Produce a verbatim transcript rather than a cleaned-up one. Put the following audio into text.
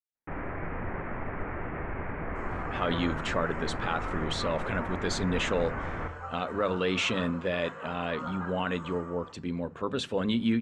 how you've charted this path for yourself, kind of with this initial uh, revelation that uh, you wanted your work to be more purposeful. And you, you